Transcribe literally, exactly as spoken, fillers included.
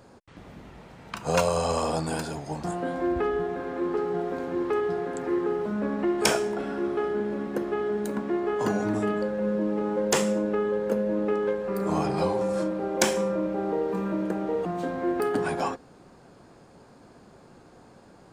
Oh, and there's a woman. Yeah. A woman who I love. My God.